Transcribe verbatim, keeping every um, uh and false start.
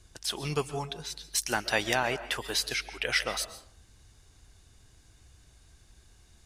zu unbewohnt ist, ist Lantau touristisch gut erschlossen.